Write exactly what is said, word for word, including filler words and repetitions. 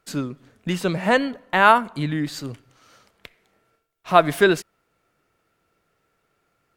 Ligesom han er i lyset, har vi fællesskab.